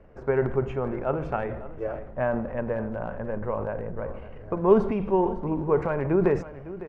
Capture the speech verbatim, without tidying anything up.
It's better to put you on the other side, yeah. and and then uh, and then draw that in, right? But most people who, who are trying to do this